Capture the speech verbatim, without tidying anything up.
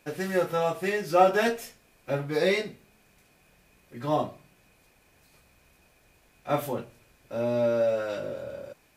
ثلاثمية وثلاثين زادت أربعين جرام، عفوا